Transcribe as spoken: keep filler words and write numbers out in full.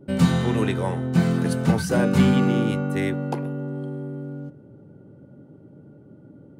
Pour nous les grands, responsabilité.